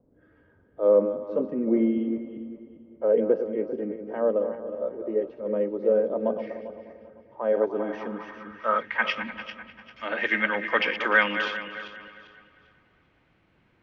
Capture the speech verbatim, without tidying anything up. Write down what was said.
Um, something we uh, investigated in parallel uh, with the H M M A was a, a much higher resolution uh, catchment uh, heavy mineral project around